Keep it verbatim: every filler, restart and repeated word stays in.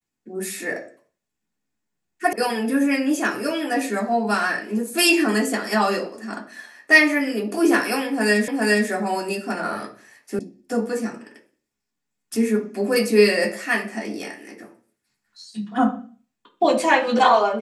不是，它用就是你想用的时候吧，你就非常的想要有它，但是你不想用它的用它的时候，你可能就都不想，就是不会去看它一眼那种。我猜不到了。